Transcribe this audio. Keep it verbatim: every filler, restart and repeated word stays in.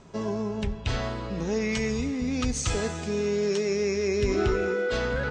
भई सके